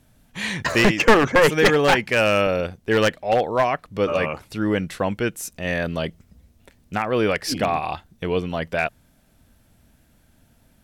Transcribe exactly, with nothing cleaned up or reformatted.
They so they were like uh, they were like alt rock, but uh, like threw in trumpets and like not really like ska. It wasn't like that.